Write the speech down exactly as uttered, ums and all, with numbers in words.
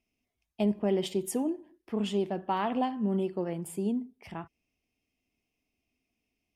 En quella stizun purscheva Barla Monego Venzin crap.